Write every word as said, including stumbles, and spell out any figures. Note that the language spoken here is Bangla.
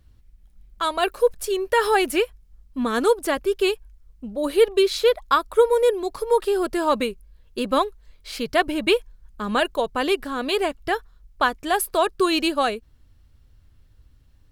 আমার খুব চিন্তা হয় যে মানবজাতিকে বহির্বিশ্বের আক্রমণের মুখোমুখি হতে হবে এবং সেটা ভেবে আমার কপালে ঘামের একটা পাতলা স্তর তৈরি হয়।